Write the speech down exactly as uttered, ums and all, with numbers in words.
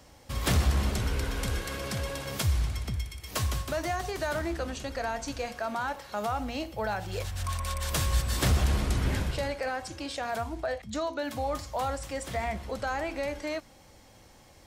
बल्दियाती इदारों ने कमिश्नर कराची के अहकामात हवा में उड़ा दिए। शहर कराची के शाहराहों पर जो बिलबोर्ड्स और उसके स्टैंड उतारे गए थे